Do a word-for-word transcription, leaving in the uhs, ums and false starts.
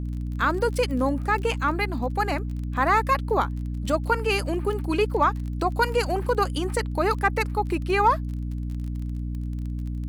ᱟᱢ ᱫᱚ ᱪᱮᱫ ᱱᱚᱝᱠᱟ ᱜᱮ ᱟᱢᱨᱮᱱ ᱦᱚᱯᱚᱱᱮᱢ ᱦᱟᱨᱟ ᱟᱠᱟᱫ ᱠᱚᱣᱟ ? ᱡᱚᱠᱷᱚᱱ ᱜᱮ ᱩᱱᱠᱩᱧ ᱠᱩᱞᱤ ᱠᱚᱣᱟ ᱛᱚᱠᱷᱚᱱ ᱜᱮ ᱩᱱᱠᱩ ᱫᱚ ᱤᱧ ᱥᱮᱫ ᱠᱚᱭᱚᱜ ᱠᱟᱛᱮᱫ ᱠᱚ ᱠᱤᱠᱤᱭᱟᱹᱣᱟ ᱾